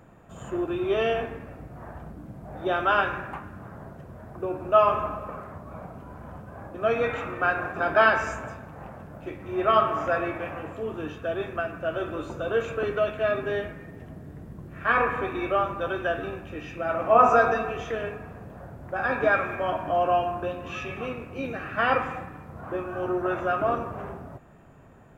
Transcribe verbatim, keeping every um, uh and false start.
سوریه، یمن، لبنان، اینا یک منطقه است که ایران ضریب نفوذش در این منطقه گسترش پیدا کرده. حرف ایران داره در این کشورها زده میشه و اگر ما آرام بنشینیم این حرف به مرور زمان